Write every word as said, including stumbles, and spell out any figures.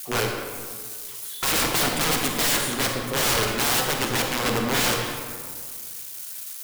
with